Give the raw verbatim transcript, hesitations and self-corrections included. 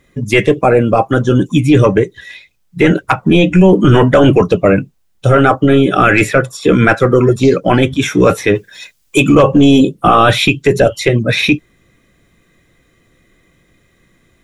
যেতে পারেন বা আপনার জন্য ইজি হবে, দেন আপনি এগুলো নোট ডাউন করতে পারেন। ধরেন আপনি রিসার্চ মেথোডোলজির অনেক ইস্যু আছে, এগুলো আপনি শিখতে চাচ্ছেন বা শিখ